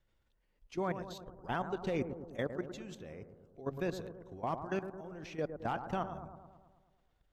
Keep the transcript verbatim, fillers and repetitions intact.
Join us around the table every Tuesday or visit cooperative ownership dot com